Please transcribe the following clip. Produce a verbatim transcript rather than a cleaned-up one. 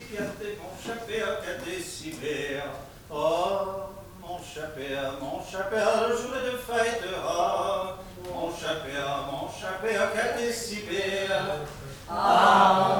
Mon chapéa qu'à décimer. Oh, mon chapéa, mon chapéa, le jour de fête. Oh, mon chapéa, mon chapéa qu'à décimer. Ah,